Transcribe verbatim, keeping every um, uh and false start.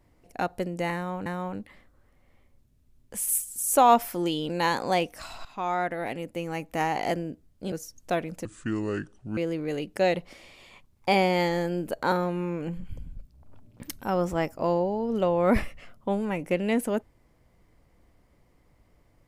up and down, down softly, not like hard or anything like that. And it was starting to feel like really, really good. And um, I was like, oh Lord, oh my goodness, what?